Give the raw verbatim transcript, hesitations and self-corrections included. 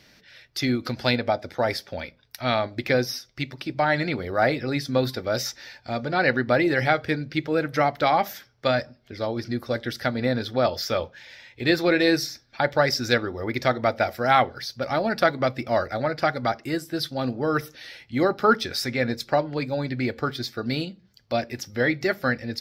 to complain about the price point. Um, because people keep buying anyway, right? At least most of us, uh, but not everybody. There have been people that have dropped off, but there's always new collectors coming in as well. So it is what it is. High prices everywhere. We could talk about that for hours, but I want to talk about the art. I want to talk about, is this one worth your purchase? Again, it's probably going to be a purchase for me, but it's very different and it's